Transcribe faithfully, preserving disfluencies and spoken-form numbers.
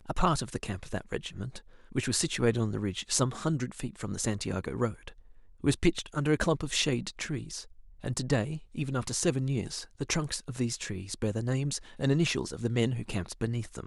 a part of the camp of that regiment, which was situated on the ridge some hundred feet from the Santiago road, was pitched under a clump of shade trees, and today, even after seven years, the trunks of these trees bear the names and initials of the men who camped beneath them.